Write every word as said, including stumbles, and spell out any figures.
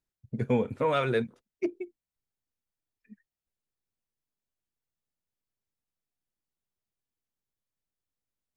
Como no hablen.